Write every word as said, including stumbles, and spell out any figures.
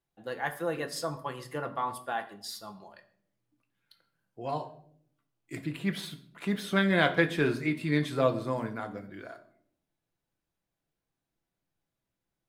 Like, I feel like at some point he's going to bounce back in some way. Well, if he keeps keeps swinging at pitches eighteen inches out of the zone, he's not going to do that.